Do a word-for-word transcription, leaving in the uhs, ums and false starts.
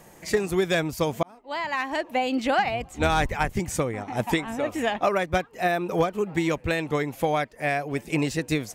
Actions with them so far? Well, I hope they enjoy it. No, I, I think so, yeah. I think I so. Hope so. All right, but um, what would be your plan going forward uh, with initiatives